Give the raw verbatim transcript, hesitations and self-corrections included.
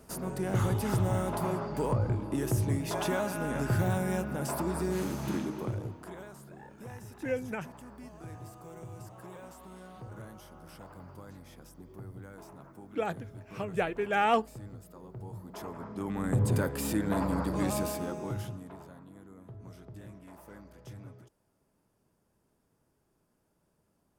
Я хоть и знаю твой боль. Если исчезну, я дыхаю, я на студии прилипаю к креслу. Я сейчас чуть убить, бэйби, скоро воскресну. Раньше душа компании, сейчас не появляюсь на публике. Сильно стало похуй, что вы думаете. Так сильно не удивлюсь, если я больше не резонирую. Может, деньги и фейм причина.